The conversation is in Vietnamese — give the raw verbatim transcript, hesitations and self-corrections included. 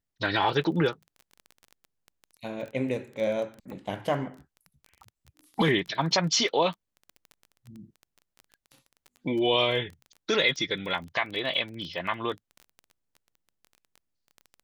Nhỏ nhỏ thôi cũng được. À, em được uh, tám trăm ạ. Bảy tám trăm triệu á? Ui, tức là em chỉ cần một làm căn đấy là em nghỉ cả năm luôn.